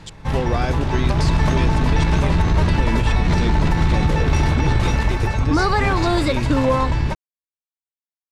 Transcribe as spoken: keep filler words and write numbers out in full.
rivalries with Michigan. Michigan, Michigan, Michigan, Michigan, Move it or lose it, Tool.